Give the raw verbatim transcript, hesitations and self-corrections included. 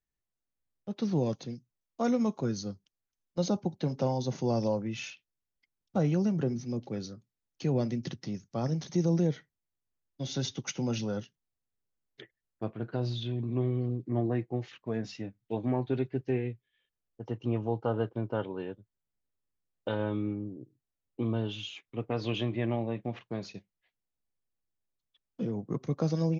Está tudo ótimo. Olha uma coisa, nós há pouco tempo estávamos a falar de hobbies. Pá, e eu lembrei-me de uma coisa, que eu ando entretido. Pá, ando entretido a ler. Não sei se tu costumas ler. Pá, por acaso não, não leio com frequência. Houve uma altura que até, até tinha voltado a tentar ler, ahm, mas por acaso hoje em dia não leio com frequência. Eu, eu por acaso ando ali